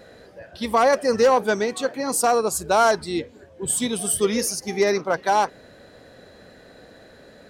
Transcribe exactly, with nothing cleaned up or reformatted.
que vai atender, obviamente, a criançada da cidade, os filhos dos turistas que vierem para cá.